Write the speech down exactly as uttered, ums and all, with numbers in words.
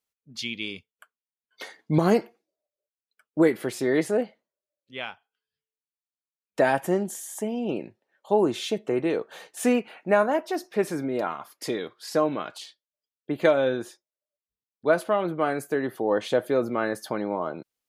G D. Mine? Wait, for seriously? Yeah. That's insane. Holy shit, they do. See, now that just pisses me off, too, so much. Because West Brom's minus thirty-four, Sheffield's minus twenty-one.